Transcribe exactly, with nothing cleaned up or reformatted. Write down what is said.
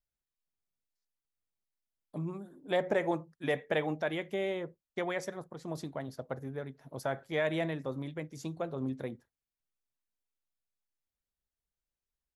Le, pregun- le preguntaría qué, qué voy a hacer en los próximos cinco años a partir de ahorita. O sea, ¿qué haría en el dos mil veinticinco al dos mil treinta?